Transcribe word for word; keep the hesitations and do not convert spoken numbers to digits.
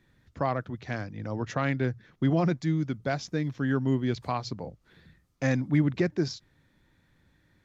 product we can. You know, we're trying to, we want to do the best thing for your movie as possible. And we would get this